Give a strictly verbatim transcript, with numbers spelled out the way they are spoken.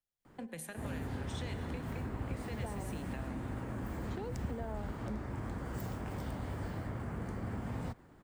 Empezar con el crochet, ¿qué, qué, qué se claro. necesita? Yo lo...